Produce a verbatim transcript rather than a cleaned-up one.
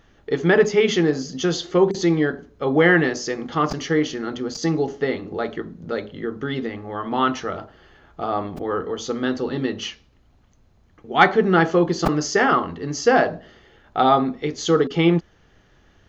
If meditation is just focusing your awareness and concentration onto a single thing, like your like your breathing or a mantra, um, or or some mental image, why couldn't I focus on the sound instead? Um, it sort of came